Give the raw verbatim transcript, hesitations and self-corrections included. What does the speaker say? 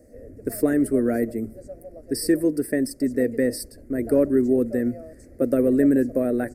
The flames were raging. The Civil Defence did their best, may God reward them, but they were limited by a lack